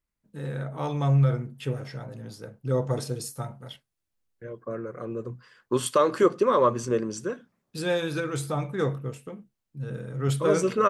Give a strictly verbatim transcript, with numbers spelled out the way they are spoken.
E, Almanlarınki var şu an elimizde. Leopard serisi tanklar. Yaparlar, anladım. Rus tankı yok değil mi ama bizim elimizde? Bizim elimizde Rus tankı yok dostum. E, Ama Rusların zırhlı